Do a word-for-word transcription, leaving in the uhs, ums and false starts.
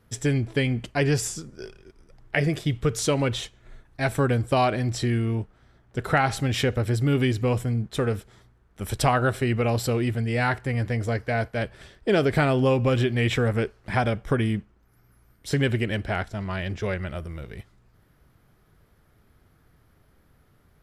just didn't think, I just, I think he put so much effort and thought into the craftsmanship of his movies, both in sort of the photography, but also even the acting and things like that, that, you know, the kind of low budget nature of it had a pretty significant impact on my enjoyment of the movie.